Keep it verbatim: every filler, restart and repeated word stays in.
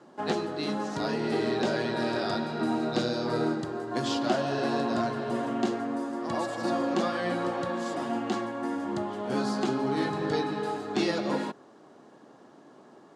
Nimm die Zeit eine andere Gestalt an. Auf zum neuen Ufer spürst du den Wind, wir auf